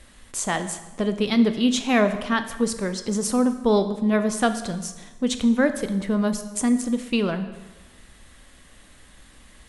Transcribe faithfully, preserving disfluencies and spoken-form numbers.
It says that at the end of each hair of a cat's whiskers is a sort of bulb of nervous substance, which converts it into a most sensitive feeler.